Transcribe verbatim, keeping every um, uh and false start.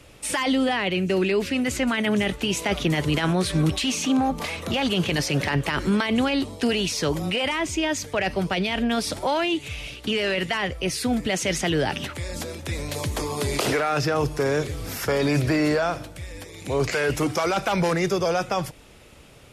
saludar en W Fin de Semana a un artista a quien admiramos muchísimo y alguien que nos encanta, Manuel Turizo. Gracias por acompañarnos hoy y de verdad es un placer saludarlo. Gracias a usted, feliz día. Usted, tú, tú hablas tan bonito, tú hablas tan...